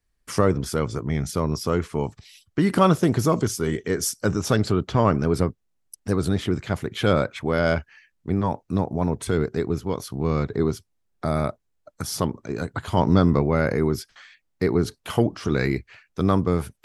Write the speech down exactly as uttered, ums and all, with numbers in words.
throw themselves at me and so on and so forth. But you kind of think, because obviously it's at the same sort of time, there was a there was an issue with the Catholic Church where, I mean, not not one or two, it, it was, what's the word? It was uh, some, I, I can't remember, where it was, it was culturally, the number of